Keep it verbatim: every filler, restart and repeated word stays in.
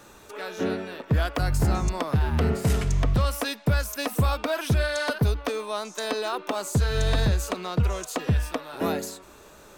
Скажений, я так само. Досить пестить Фаберже, тут Іван Теля пасе. Со на дроті, Вась.